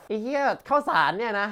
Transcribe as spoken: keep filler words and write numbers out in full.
ไอ้เหี้ยข้าวสารเนี่ยนะ